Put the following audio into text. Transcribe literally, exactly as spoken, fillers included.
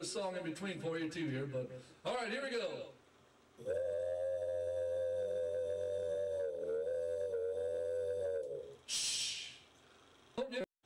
A song in between for you too here, but all right, here we go. Shh.